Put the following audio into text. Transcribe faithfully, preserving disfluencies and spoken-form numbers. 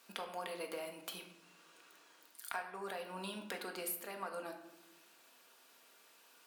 il tuo amore redenti. Allora, in un impeto di estrema donazione,